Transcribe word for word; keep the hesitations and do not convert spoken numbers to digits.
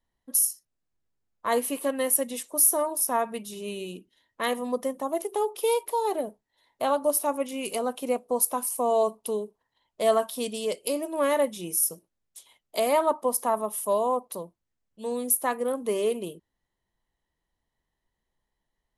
Aí fica nessa discussão, sabe? De, ai, vamos tentar. Vai tentar o quê, cara? Ela gostava de, ela queria postar foto, ela queria, ele não era disso. Ela postava foto no Instagram dele.